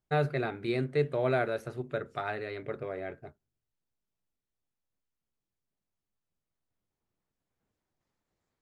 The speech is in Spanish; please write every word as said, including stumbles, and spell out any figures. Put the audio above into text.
No, es que el ambiente, todo la verdad está súper padre ahí en Puerto Vallarta.